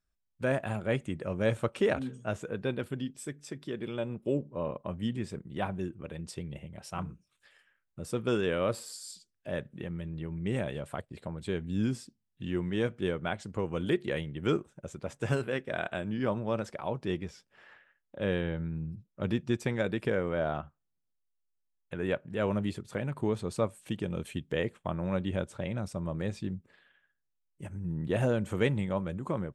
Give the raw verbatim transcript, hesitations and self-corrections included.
hvad er rigtigt, og hvad er forkert? Mm. Altså, den der, fordi så, så giver det en eller anden ro og, og vilje, så jeg ved, hvordan tingene hænger sammen. Og så ved jeg også, at jamen, jo mere jeg faktisk kommer til at vide, jo mere bliver jeg opmærksom på, hvor lidt jeg egentlig ved. Altså, der stadigvæk er, er nye områder, der skal afdækkes. Øhm, og det, det tænker jeg, det kan jo være, eller jeg, jeg underviser på trænerkurser, og så fik jeg noget feedback fra nogle af de her trænere, som var med og sige, jamen, jeg havde en forventning om, at nu kommer jeg